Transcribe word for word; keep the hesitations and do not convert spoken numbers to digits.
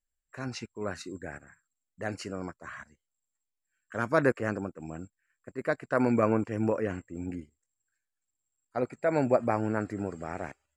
kan sirkulasi udara dan sinar matahari. Kenapa demikian teman-teman? Ketika kita membangun tembok yang tinggi, kalau kita membuat bangunan timur barat,